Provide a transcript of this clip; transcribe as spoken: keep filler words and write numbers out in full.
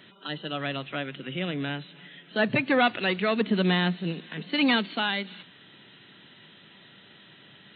I said, all right, I'll drive her to the healing mass. So I picked her up, and I drove her to the mass, and I'm sitting outside.